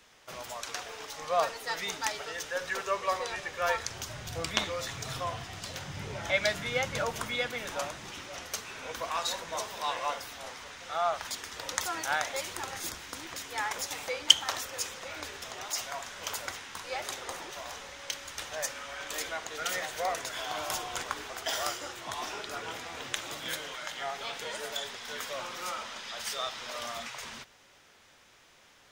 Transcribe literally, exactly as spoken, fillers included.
Voor wat? Voor wie? Dat duurt ook lang om die te krijgen. Voor wie? Hé, hey, met wie heb je, over wie heb je het dan? Over Askeman. Ah, Rad. Ah. Ik kan het hey. Ja, het is geen benen, maar het is benen. Wie heb je het ook? Nee, ik ben nog eens warm. Ja,